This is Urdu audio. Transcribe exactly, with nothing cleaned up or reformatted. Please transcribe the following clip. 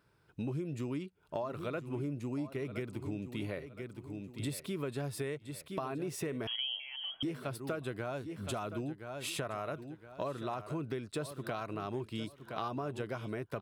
مہم جوئی اور غلط مہم جوئی کے گرد گھومتی ہے، جس کی وجہ سے پانی سے یہ خستہ جگہ جادو، شرارت اور لاکھوں دلچسپ کارناموں کی عامہ جگہ میں تبدیل